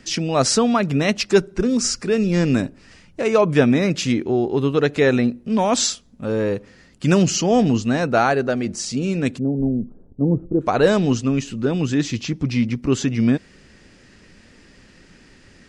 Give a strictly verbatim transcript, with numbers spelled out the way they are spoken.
estimulação magnética transcraniana. E aí, obviamente, o, o doutora Kellen, nós, é, que não somos, né, da área da medicina, que não, não, não nos preparamos, não estudamos esse tipo de, de procedimento,